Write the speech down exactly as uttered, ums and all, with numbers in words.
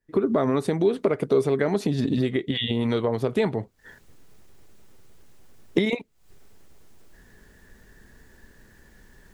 vámonos en bus para que todos salgamos y, y llegue- y nos vamos al tiempo. Y